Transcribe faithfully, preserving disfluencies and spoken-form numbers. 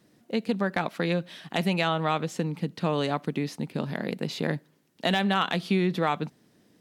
it could work out for you. I think Allen Robinson could totally outproduce N'Keal Harry this year. And I'm not a huge Robinson